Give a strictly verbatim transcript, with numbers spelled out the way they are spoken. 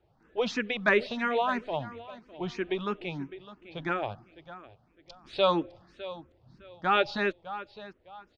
we should be basing our life on. We should be looking to God. So, God says, God says,